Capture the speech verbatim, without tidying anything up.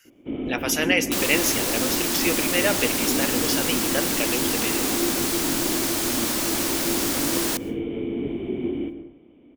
La façana es diferencia de la construcció primera perquè està arrebossada imitant carreus de pedra.